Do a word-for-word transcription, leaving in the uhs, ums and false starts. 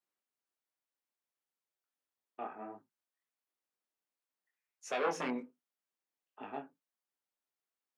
Ajá. ¿Sabes en? Ajá.